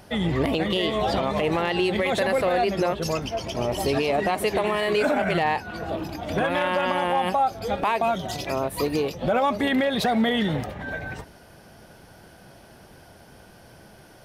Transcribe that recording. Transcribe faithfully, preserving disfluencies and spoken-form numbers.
nine K. Okay, mga liver ito na solid, no? Oh, sige. O, tapos itong mga nandito sa kabila. Mga pag. Oh, sige. Dalawang female, isang male.